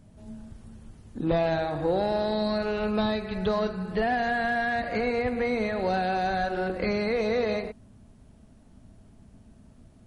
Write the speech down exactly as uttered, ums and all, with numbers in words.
له المجد الدائم والإكرام